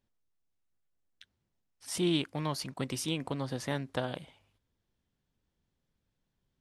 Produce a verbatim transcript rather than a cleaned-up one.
Sí, unos cincuenta y cinco, unos sesenta.